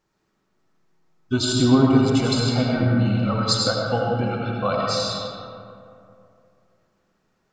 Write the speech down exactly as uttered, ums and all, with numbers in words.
The steward has just tendered me a respectful bit of advice.